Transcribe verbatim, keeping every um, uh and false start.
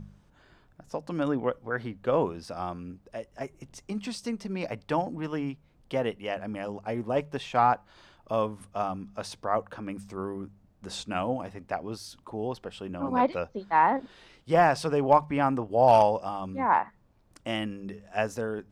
That's ultimately where, where he goes. Um, I, I, it's interesting to me. I don't really get it yet. I mean, I, I like the shot of um, a sprout coming through the snow. I think that was cool, especially knowing oh, that I didn't the see that. Yeah, so they walk beyond the wall. Um, yeah. And as they're